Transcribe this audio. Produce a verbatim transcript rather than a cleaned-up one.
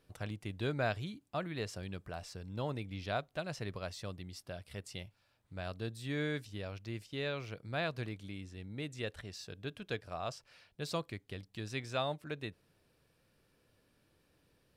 centralité de Marie en lui laissant une place non négligeable dans la célébration des mystères chrétiens. Mère de Dieu, Vierge des Vierges, Mère de l'Église et médiatrice de toute grâce ne sont que quelques exemples des